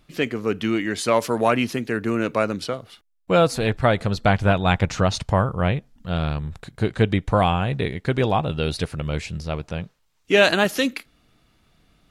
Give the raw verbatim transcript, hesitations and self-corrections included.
think of a do-it-yourselfer? Why do you think they're doing it by themselves? Well, it's, it probably comes back to that lack of trust part, right? Um, could, could be pride. It could be a lot of those different emotions, I would think. Yeah, and I think